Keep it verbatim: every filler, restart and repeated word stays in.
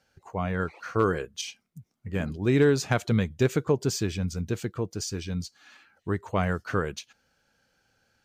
require courage. Again, leaders have to make difficult decisions, and difficult decisions require courage.